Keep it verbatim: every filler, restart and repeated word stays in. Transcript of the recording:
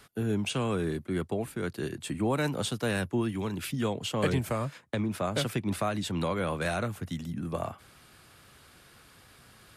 øh, så øh, blev jeg bortført øh, til Jordan, og så da jeg boede i Jordan i fire år, så... Er din far? Øh, af min far. Ja. Så fik min far ligesom nok af at være der, fordi livet var...